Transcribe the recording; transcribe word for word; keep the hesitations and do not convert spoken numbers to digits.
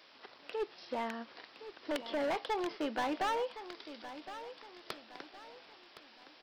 Good job. Good job. Okay, can you say bye-bye? Can you say bye-bye? Can you say bye-bye?